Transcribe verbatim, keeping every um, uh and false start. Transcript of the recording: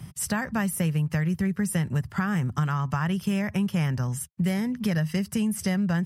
Start by saving thirty-three percent with Prime on all body care and candles. Then get a fifteen stem bunch